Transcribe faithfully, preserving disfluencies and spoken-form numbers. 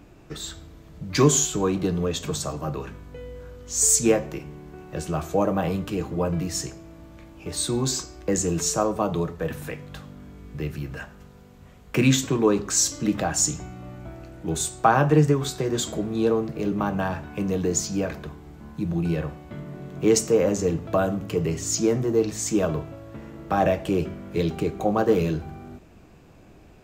Yo soy de nuestro Salvador. Siete es la forma en que Juan dice, Jesús es el Salvador perfecto de vida. Cristo lo explica así. Los padres de ustedes comieron el maná en el desierto y murieron. Este es el pan que desciende del cielo para que el que coma de él